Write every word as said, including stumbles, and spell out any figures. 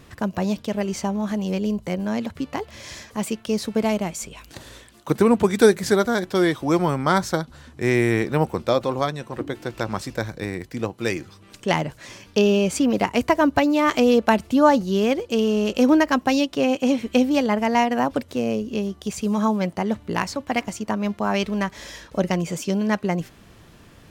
las campañas que realizamos a nivel interno del hospital, así que súper agradecida. Contémonos un poquito de qué se trata esto de Juguemos en Masa. Eh, le hemos contado todos los años con respecto a estas masitas eh, estilo Play-Doh. Claro. Eh, sí, mira, esta campaña eh, partió ayer. Eh, es una campaña que es, es bien larga, la verdad, porque eh, quisimos aumentar los plazos para que así también pueda haber una organización, una planificación